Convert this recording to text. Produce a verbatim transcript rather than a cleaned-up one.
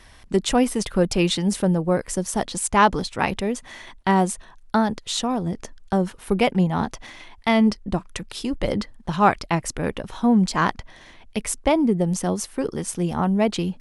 The choicest quotations from the works of such established writers as Aunt Charlotte of Forget-Me-Not and Doctor Cupid, the heart expert of Home Chat, expended themselves fruitlessly on Reggie.